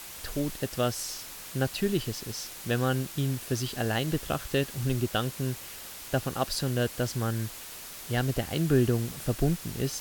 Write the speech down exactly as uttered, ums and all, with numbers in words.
Tod etwas Natürliches ist, wenn man ihn für sich allein betrachtet und den Gedanken davon absondert, dass man ja mit der Einbildung verbunden ist,